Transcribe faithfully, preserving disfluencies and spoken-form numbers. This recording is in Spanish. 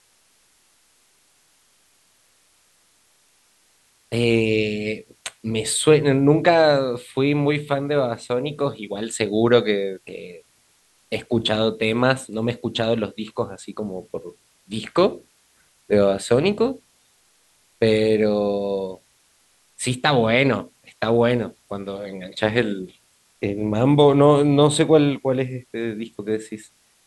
Eh, Me suena, nunca fui muy fan de Babasónicos, igual seguro que, que he escuchado temas, no me he escuchado los discos así como por disco de Babasónicos, pero sí está bueno, está bueno cuando enganchas el, el mambo, no, no sé cuál, cuál es este disco que decís.